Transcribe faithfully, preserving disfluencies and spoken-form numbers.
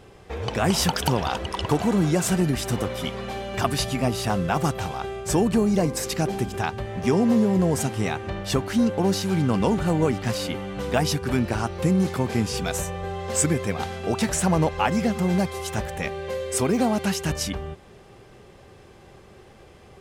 外食とは心癒されるひととき。株式会社ナバタは創業以来培ってきた業務用のお酒や食品卸売のノウハウを生かし、外食文化発展に貢献します。すべてはお客様のありがとうが聞きたくて、それが私たち